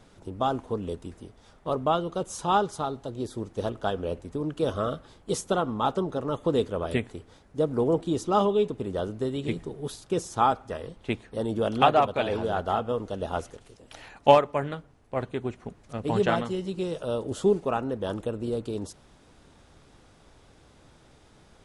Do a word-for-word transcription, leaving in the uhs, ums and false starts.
थी, बाल खोल लेती थी और बाज़ वक़्त साल साल तक ये सूरत हाल कायम रहती थी। उनके यहाँ इस तरह मातम करना खुद एक रवायत थी। जब लोगों की इस्लाह हो गई तो फिर इजाज़त दे दी गई, तो उसके साथ जाए, यानी जो अल्लाह के बताए हुए आदाब है उनका लिहाज करके जाए। और पढ़ना, पढ़ के कुछ पहुंचाना। ये बात ये जी कि उसूल कुरान ने बयान कर दिया कि